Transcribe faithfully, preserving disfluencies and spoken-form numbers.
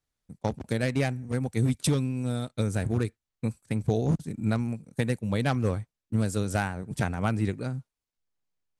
có một cái đai đen với một cái huy chương ở giải vô địch thành phố năm cái đây cũng mấy năm rồi, nhưng mà giờ già cũng chả làm ăn gì được nữa.